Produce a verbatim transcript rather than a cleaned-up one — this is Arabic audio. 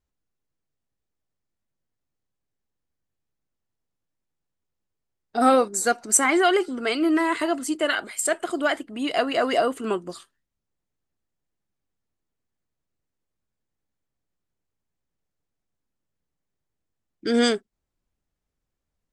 اه بالظبط، بس انا عايزه اقولك بما ان انها حاجه بسيطه، لا بحسها بتاخد وقت كبير قوي قوي قوي في المطبخ. امم.